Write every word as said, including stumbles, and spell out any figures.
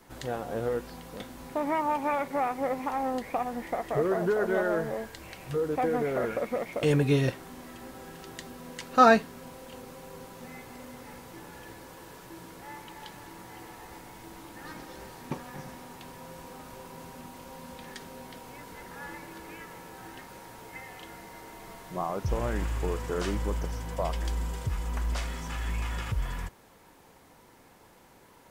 Yeah, I heard. Murder. Murder. Hey, McGee. Hi. Wow, it's already four thirty. What the fuck?